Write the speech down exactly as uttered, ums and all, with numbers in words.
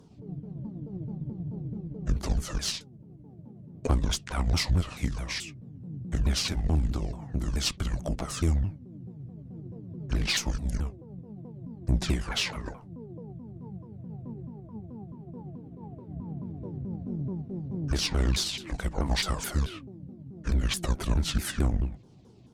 Entonces, cuando estamos sumergidos en ese mundo de despreocupación, el sueño llega solo. Eso es lo que vamos a hacer en esta transición